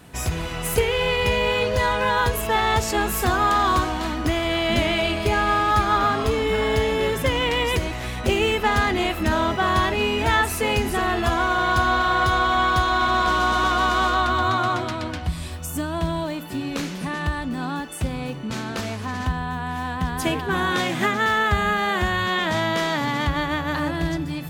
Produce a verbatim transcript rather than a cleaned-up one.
Sing our own special song. Make your music, even if nobody else sings along. So if you cannot take my hand, take my hand. And if